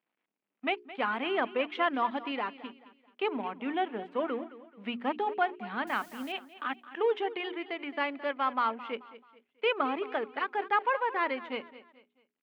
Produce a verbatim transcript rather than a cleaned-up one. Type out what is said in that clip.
મેં ક્યારેય અપેક્ષા નહોતી રાખી કે મોડ્યુલર રસોડું વિગતો પર ધ્યાન આપીને આટલું જટિલ રીતે ડિઝાઇન કરવામાં આવશે. તે મારી કલ્પના કરતાં પણ વધારે છે.